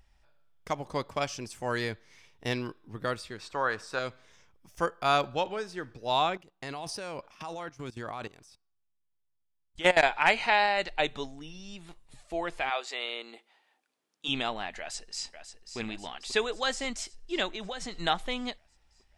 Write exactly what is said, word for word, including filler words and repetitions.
Couple quick questions for you in regards to your story. So, for uh, what was your blog, and also how large was your audience? Yeah, I had, I believe, four thousand email addresses when we launched. So it wasn't, you know, it wasn't nothing,